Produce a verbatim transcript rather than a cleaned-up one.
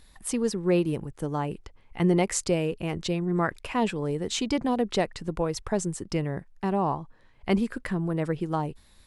Patsy was radiant with delight, and the next day Aunt Jane remarked casually that she did not object to the boy's presence at dinner at all, and he could come whenever he liked.